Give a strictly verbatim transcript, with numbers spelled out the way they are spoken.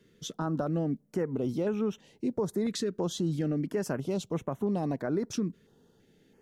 Αντανόμ και Μπρεγέζους υποστήριξε πως οι υγειονομικές αρχές προσπαθούν να ανακαλύψουν